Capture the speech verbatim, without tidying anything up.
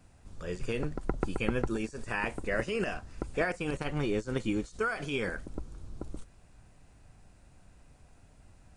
Blaziken, he can at least attack Giratina. Giratina technically isn't a huge threat here.